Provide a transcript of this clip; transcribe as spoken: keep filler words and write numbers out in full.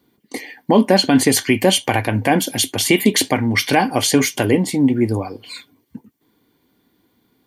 Moltes van ser escrites per a cantants específics per mostrar els seus talents individuals.